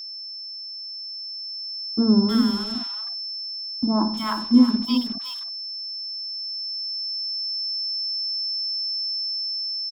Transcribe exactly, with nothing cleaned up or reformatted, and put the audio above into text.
Mhm. Ja. Ja, ja.